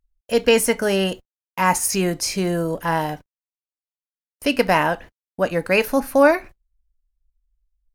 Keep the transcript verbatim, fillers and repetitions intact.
it basically asks you to uh, think about what you're grateful for